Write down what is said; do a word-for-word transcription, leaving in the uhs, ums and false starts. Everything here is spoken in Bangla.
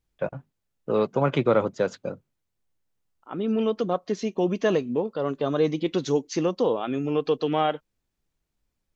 টা। তো তোমার কি করা হচ্ছে আজকাল? আমি মূলত ভাবতেছি কবিতা লিখবো, কারণ কি আমার এদিকে একটু ঝোঁক ছিল। তো আমি মূলত তোমার